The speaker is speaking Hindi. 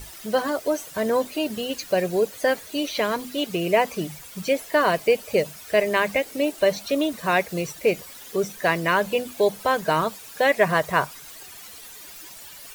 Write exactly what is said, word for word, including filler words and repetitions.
वह उस अनोखे बीज पर्वोत्सव की शाम की बेला थी जिसका आतिथ्य कर्नाटक में पश्चिमी घाट में स्थित उसका नागिन पोप्पा गांव कर रहा था।